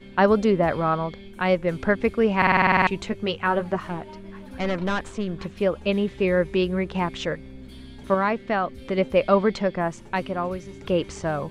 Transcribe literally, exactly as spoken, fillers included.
I will do that, Ronald. I have been perfectly happy you took me out of the hut, and have not seemed to feel any fear of being recaptured, for I felt that if they overtook us, I could always escape so.